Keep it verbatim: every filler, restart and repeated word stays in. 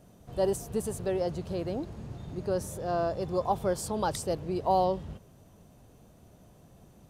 That is, this is very educating because uh, it will offer so much that we all